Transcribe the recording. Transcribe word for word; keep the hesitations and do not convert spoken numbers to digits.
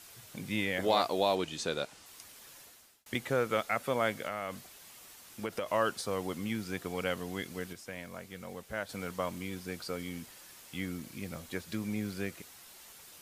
Yeah. Why? Why would you say that? Because uh, I feel like um, with the arts or with music or whatever, we, we're just saying like, you know, we're passionate about music. So you, you, you know, just do music